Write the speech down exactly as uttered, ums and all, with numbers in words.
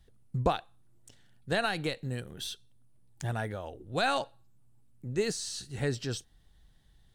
But then I get news and I go, well, this has just